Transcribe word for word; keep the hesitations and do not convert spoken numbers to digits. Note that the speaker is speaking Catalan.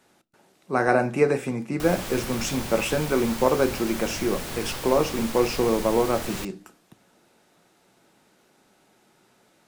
La garantia definitiva és d'un cinc per cent de l'import d'adjudicació, exclòs l'impost sobre el valor afegit.